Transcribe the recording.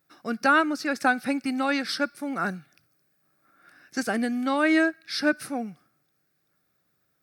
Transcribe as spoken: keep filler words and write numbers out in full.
Und da muss ich euch sagen, fängt die neue Schöpfung an. Es ist eine neue Schöpfung.